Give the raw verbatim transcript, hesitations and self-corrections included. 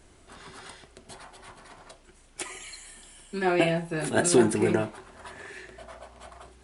No, he hasn't. That's one's a winner.